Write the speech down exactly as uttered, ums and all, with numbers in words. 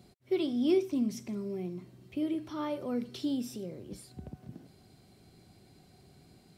Who do you think's gonna win, PewDiePie or T-Series?